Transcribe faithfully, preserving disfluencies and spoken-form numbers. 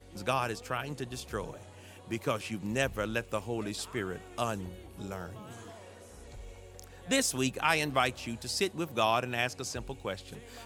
God is trying to destroy because you've never let the Holy Spirit unlearn you. This week, I invite you to sit with God and ask a simple question.